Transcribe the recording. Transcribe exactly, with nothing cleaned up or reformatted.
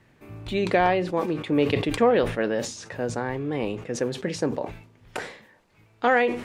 Do you guys want me to make a tutorial for this? Because I may, because it was pretty simple. Alright,